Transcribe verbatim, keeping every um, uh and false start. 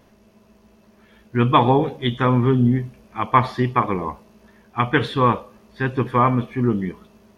Le baron, étant venu à passer par là, aperçoit cette femme sur le mur.